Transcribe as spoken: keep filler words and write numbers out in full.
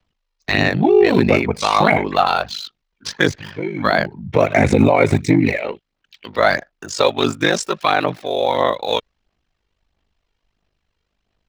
and Ooh, Bimini Bon Goulash. Right. But as a Liza Doolittle. Right. So was this the final four, or